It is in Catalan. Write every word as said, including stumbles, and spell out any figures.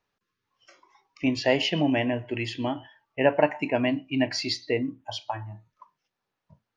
Fins a eixe moment el turisme era pràcticament inexistent a Espanya.